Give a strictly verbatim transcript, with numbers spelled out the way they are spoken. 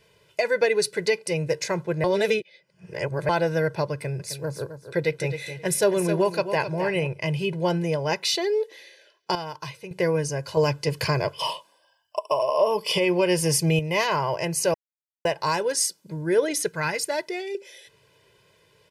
everybody was predicting that Trump would never. A lot of the Republicans were predicting. And so when we woke up that morning and he'd won the election, uh, I think there was a collective kind of, oh, okay, what does this mean now? And so that I was really surprised that day.